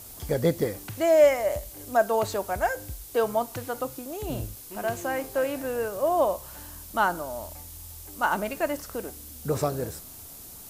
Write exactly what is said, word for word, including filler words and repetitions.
が出て、で、まあ、どうしようかなって思ってた時に「パラサイトイブ」を、まああのまあ、アメリカで作る。ロサンゼルス